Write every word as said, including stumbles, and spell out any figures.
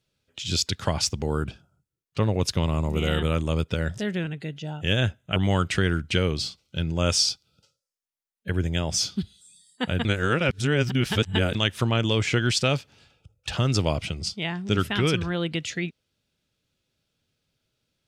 just across the board. Don't know what's going on over yeah. there, but I love it there. They're doing a good job. Yeah. I'm more Trader Joe's and less everything else. Like for my low sugar stuff, tons of options yeah, that are found good. Some really good treats.